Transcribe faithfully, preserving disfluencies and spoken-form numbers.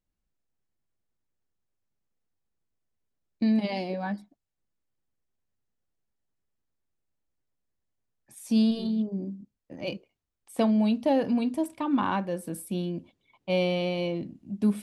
Hum, É, eu acho. Sim, é, são muita, muitas camadas, assim, é, do